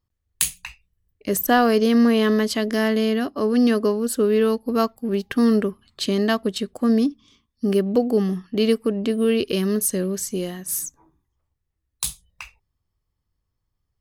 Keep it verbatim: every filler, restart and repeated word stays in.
Essaawa eri emu ey'amakya ga leero obunnyogo busuubirwa okuba ku bitundu kyenda ku kikumi ng'ebbugumu liri ku diguli emu Celsius.